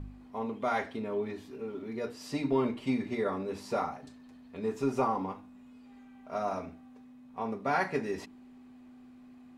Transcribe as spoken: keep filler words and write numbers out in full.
on the back, you know, we, uh, we got the C one Q here on this side, and it's a Zama. Um, on the back of this,